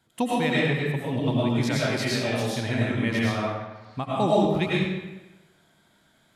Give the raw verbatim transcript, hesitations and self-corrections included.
Topwerken van onder andere Isaac Israëls en Henry Mesdaar, maar ook Rick